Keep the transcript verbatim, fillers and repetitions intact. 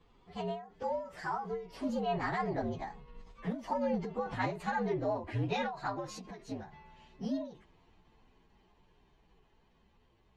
걔네는 또 사업을 추진해 나가는 겁니다. 그 소문을 듣고 다른 사람들도 그대로 하고 싶었지만 이미